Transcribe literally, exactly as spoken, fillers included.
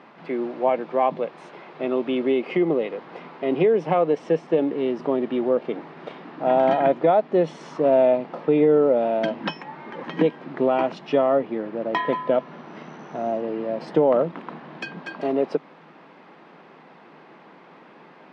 to water droplets, and it'll be reaccumulated. And here's how the system is going to be working. Uh, I've got this uh, clear, uh, thick glass jar here that I picked up at a uh, store, and it's a